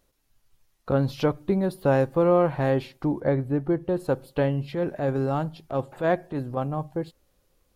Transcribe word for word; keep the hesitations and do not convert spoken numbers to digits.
Constructing a cipher or hash to exhibit a substantial avalanche effect is one of its